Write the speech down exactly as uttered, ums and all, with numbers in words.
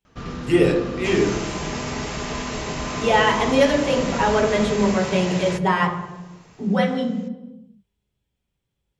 Yeah, yeah. Yeah, and the other thing I want to mention one more thing is that when we